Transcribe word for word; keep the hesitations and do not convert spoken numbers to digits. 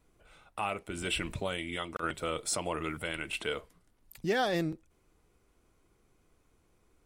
out of position playing younger into somewhat of an advantage too. Yeah, and